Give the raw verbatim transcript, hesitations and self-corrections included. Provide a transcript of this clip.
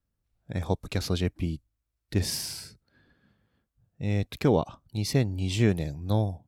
えー、ホップキャスト ジェーピー です。えーと、今日はにせんにじゅうねんの